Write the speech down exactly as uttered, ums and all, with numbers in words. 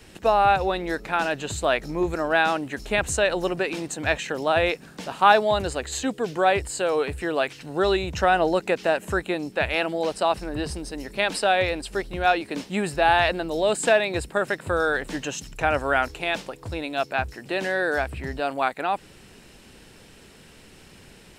spot when you're kind of just like moving around your campsite a little bit. You need some extra light. The high one is like super bright, so if you're like really trying to look at that freaking that animal that's off in the distance in your campsite and it's freaking you out, you can use that. And then the low setting is perfect for if you're just kind of around camp, like cleaning up after dinner or after you're done whacking off.